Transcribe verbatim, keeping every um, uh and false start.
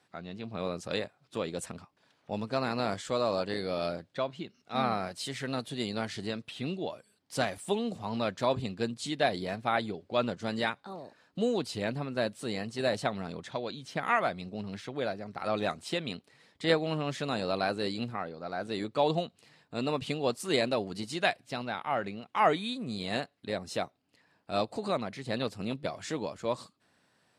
啊年轻朋友的择业做一个参考。我们刚才呢说到了这个招聘啊，嗯、其实呢最近一段时间，苹果在疯狂的招聘跟基带研发有关的专家。哦，目前他们在自研基带项目上有超过一千二百名工程师，未来将达到两千名。这些工程师呢，有的来自于英特尔，有的来自于高通。呃，那么苹果自研的 五 G 基带将在二零二一年亮相。呃，库克呢之前就曾经表示过说。